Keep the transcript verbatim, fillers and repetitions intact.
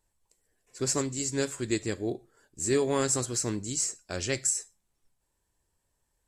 soixante-dix-neuf rue des Terreaux, zéro un, cent soixante-dix à Gex